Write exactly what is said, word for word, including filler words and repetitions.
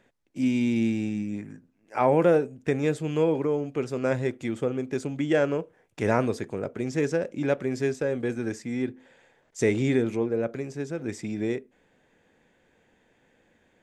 Y ahora tenías un ogro, un personaje que usualmente es un villano, quedándose con la princesa, y la princesa, en vez de decidir seguir el rol de la princesa, decide